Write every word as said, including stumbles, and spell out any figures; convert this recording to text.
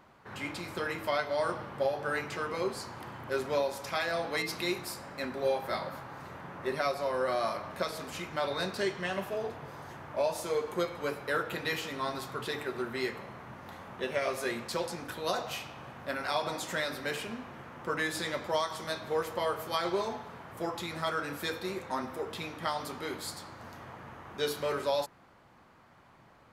G T thirty-five R ball bearing turbos, as well as tie-out wastegates and blow-off valve. It has our uh, custom sheet metal intake manifold, also equipped with air conditioning on this particular vehicle. It has a Tilton clutch and an Albins transmission, producing approximate horsepower flywheel, fourteen fifty on fourteen pounds of boost. This motor is also